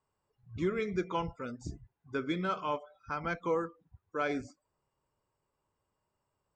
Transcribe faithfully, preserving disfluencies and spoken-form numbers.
During the conference, the winner of Hamakor Prize.